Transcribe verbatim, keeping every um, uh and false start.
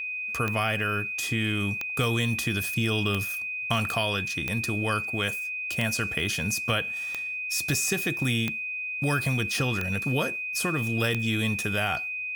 provider to go into the field of oncology and to work with cancer patients, but specifically working with children. What sort of led you into that